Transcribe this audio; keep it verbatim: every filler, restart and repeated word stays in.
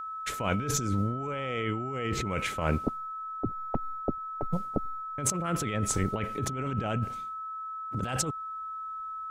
fun. This is way, way too much fun. And sometimes, again, see, like, it's a bit of a dud, but that's okay.